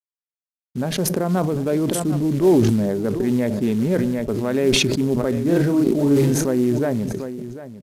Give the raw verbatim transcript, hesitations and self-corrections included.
Наша страна воздает суду должное за принятие мер, позволяющих ему поддерживать уровень своей занятости.